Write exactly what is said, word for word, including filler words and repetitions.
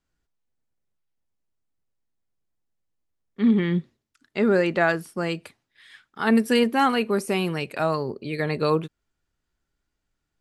Hmm. It really does. Like, honestly, it's not like we're saying like, oh, you're gonna go to